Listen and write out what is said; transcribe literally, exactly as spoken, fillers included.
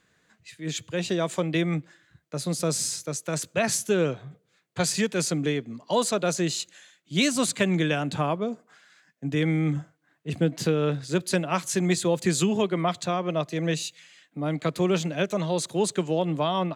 Ich spreche ja von dem, dass uns das, dass das Beste passiert ist im Leben. Außer, dass ich Jesus kennengelernt habe, indem ich mit siebzehn, achtzehn mich so auf die Suche gemacht habe, nachdem ich in meinem katholischen Elternhaus groß geworden war und